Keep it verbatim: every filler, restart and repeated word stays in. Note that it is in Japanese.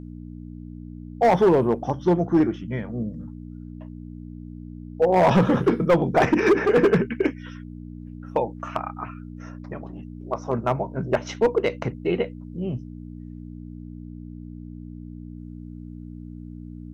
ああ、そうだそうだ、カツオも食えるしね。うん。ああ、飲むんかい。そうか。でもね、まあそんなもん、じゃあ四国で決定で。うん。